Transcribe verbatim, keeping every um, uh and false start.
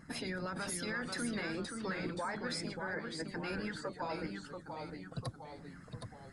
Lavoisier Tuinei played wide receiver in the Canadian Football League.